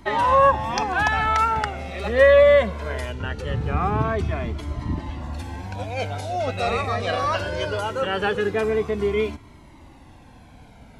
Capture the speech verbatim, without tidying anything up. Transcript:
Ih, enak ya coy, coy. Uh, terasa surga milik sendiri.